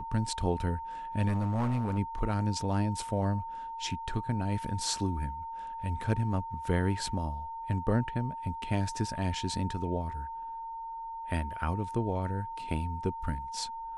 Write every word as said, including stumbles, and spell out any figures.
the prince told her, and in the morning when he put on his lion's form, she took a knife and slew him, and cut him up very small, and burnt him and cast his ashes into the water. And out of the water came the prince.